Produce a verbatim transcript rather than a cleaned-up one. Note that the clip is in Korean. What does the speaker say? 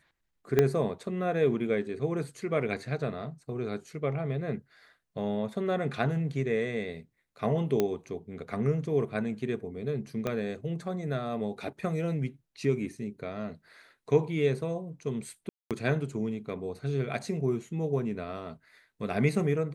그래서 첫날에 우리가 이제 서울에서 출발을 같이 하잖아. 서울에서 같이 출발을 하면은, 어, 첫날은 가는 길에 강원도 쪽, 그러니까 강릉 쪽으로 가는 길에 보면은 중간에 홍천이나 뭐 가평 이런 위- 지역이 있으니까 거기에서 좀 습도, 자연도 좋으니까 뭐 사실 아침고요 수목원이나 뭐 남이섬 이런